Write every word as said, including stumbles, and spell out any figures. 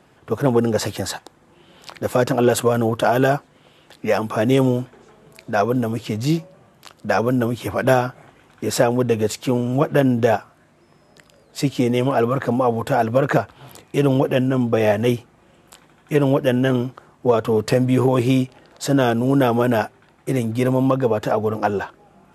to kana mu dinga sakin sa. Da fatan Allah subhanahu wataala ya amfane mu da abin da muke ji da abin da muke faɗa, ya samu daga cikin waɗanda suke neman albarkar ma'abuta albarka. Irin waɗannan bayanai, irin waɗannan wato tambihohi suna nuna mana irin girman magabata a gurin Allah.